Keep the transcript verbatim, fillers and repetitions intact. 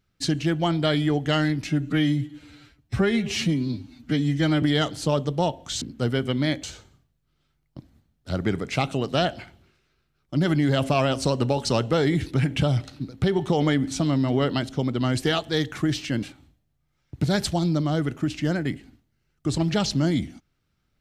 He said, Jed, one day you're going to be preaching, but you're going to be outside the box they've ever met. I had a bit of a chuckle at that. I never knew how far outside the box I'd be, but uh, people call me, some of my workmates call me the most out there Christian. But that's won them over to Christianity, because I'm just me.